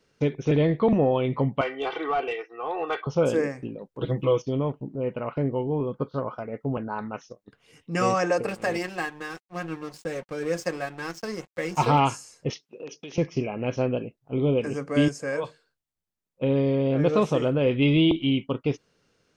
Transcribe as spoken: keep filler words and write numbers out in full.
Se- serían como en compañías rivales, ¿no? Una cosa Sí. del estilo. Por ejemplo, si uno eh, trabaja en Google, otro trabajaría como en Amazon. No, el otro estaría Este, en la NASA. Bueno, no sé, podría ser la NASA y ajá, SpaceX. es- SpaceX y la NASA, ándale, algo del Ese puede ser. estilo. Eh, no Algo estamos así. hablando de Didi y por qué.